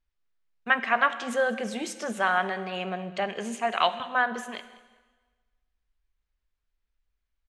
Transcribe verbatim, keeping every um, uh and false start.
Man kann auch diese gesüßte Sahne nehmen, dann ist es halt auch noch mal 'n bisschen